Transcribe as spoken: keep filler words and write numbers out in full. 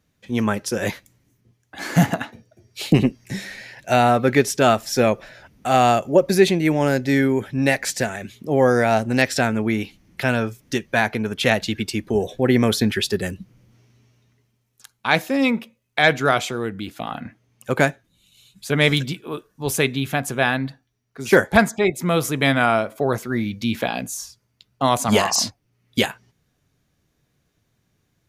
you might say. uh, but good stuff. So uh, what position do you want to do next time, or uh, the next time that we kind of dip back into the ChatGPT pool? What are you most interested in? I think edge rusher would be fun. Okay. So maybe de- we'll say defensive end. Because sure. Penn State's mostly been a four three defense, unless I'm yes. wrong. Yeah.